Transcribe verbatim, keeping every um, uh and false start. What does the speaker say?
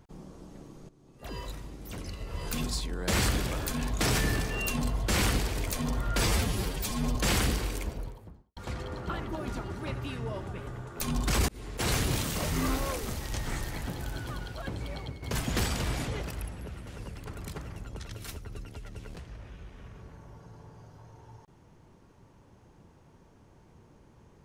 Kiss your ass goodbye. I'm going to rip you open.